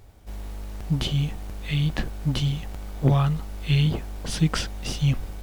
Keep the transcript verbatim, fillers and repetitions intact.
D eight D one A six C.